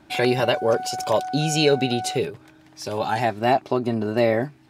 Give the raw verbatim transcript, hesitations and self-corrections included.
show you how that works. It's called Easy O B D two. So I have that plugged into there.